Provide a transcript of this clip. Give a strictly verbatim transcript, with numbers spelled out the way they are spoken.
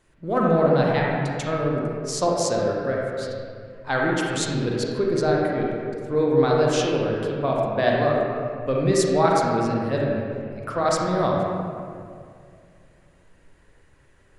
One morning I happened to turn over the salt cellar at breakfast. I reached for some of it as quick as I could to throw over my left shoulder to keep off the bad luck, but Miss Watson was ahead of me and crossed me off.